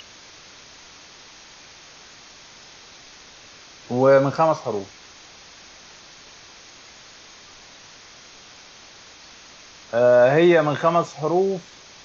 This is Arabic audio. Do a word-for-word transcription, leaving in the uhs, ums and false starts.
ومن خمس حروف. آه هي من خمس حروف